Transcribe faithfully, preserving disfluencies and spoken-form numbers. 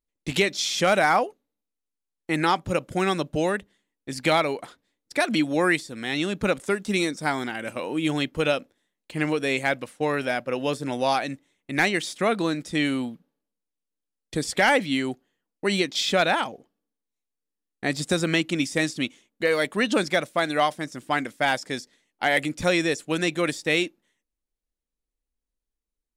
to get shut out and not put a point on the board is gotta it's gotta be worrisome, man. You only put up thirteen against Highland, Idaho. You only put up kind of what they had before that, but it wasn't a lot. And and now you're struggling to to Skyview where you get shut out. And it just doesn't make any sense to me. Like, Ridgeline's got to find their offense and find it fast, because I, I can tell you this, when they go to state,